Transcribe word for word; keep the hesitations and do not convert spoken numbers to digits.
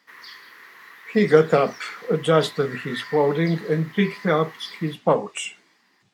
He got up, adjusted his clothing, and picked up his pouch.